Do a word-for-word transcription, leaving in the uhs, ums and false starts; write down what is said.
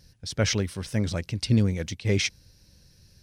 especially for things like continuing education.